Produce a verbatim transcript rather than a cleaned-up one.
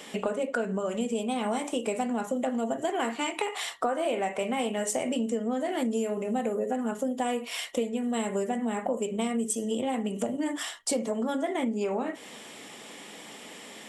Để có thể cởi mở như thế nào á, thì cái văn hóa phương Đông nó vẫn rất là khác á. Có thể là cái này nó sẽ bình thường hơn rất là nhiều nếu mà đối với văn hóa phương Tây. Thế nhưng mà với văn hóa của Việt Nam thì chị nghĩ là mình vẫn, ơ, truyền thống hơn rất là nhiều á.